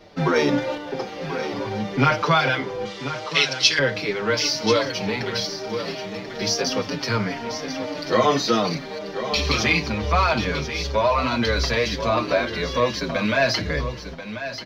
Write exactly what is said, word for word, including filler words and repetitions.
Brain. Brain. Not quite. I'm not quite. It's Cherokee. The rest Welsh and English. At least that's what they tell me. Draw on some. It was Ethan Fodge, fallen under a sage clump after your folks had been massacred.